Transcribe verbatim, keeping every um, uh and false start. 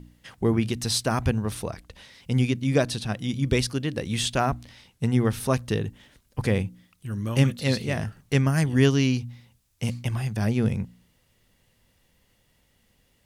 where we get to stop and reflect. And you get you got to time. You, you basically did that. You stopped and you reflected. Okay, your moment. Am, am, is yeah. Here. Am I yeah. really? Am I valuing